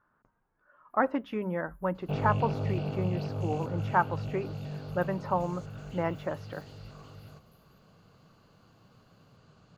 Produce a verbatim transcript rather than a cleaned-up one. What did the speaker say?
Arthur Junior went to Chapel Street Junior School in Chapel Street, Levenshulme, Manchester.